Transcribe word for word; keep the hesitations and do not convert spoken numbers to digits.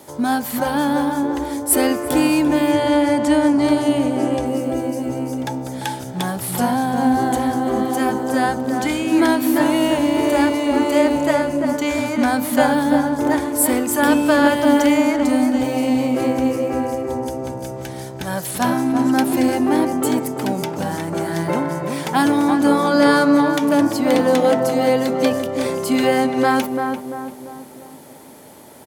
Ma femme, celle qui m'est donnée. Ma femme, ma femme, ma femme, celle qui m'est donnée. Ma femme m'a fait ma petite compagne. Allons, allons dans la montagne. Tu es le roi, tu es le pic, tu es ma femme.